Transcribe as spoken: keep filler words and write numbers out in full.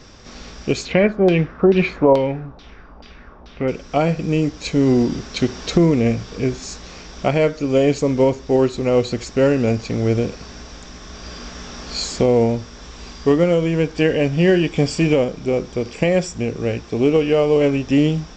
It's translating pretty slow, but I need to to tune it. It's I have delays on both boards when I was experimenting with it. So we're gonna leave it there, and here you can see the, the, the transmit rate, the little yellow L E D.